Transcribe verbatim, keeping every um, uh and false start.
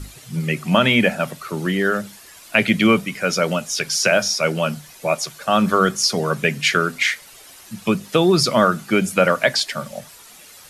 make money, to have a career. I could do it because I want success. I want lots of converts or a big church. But those are goods that are external.